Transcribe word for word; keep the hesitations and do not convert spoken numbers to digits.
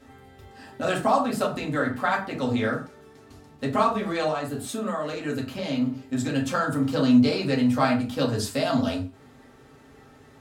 Now there's probably something very practical here. They probably realize that sooner or later the king is going to turn from killing David and trying to kill his family.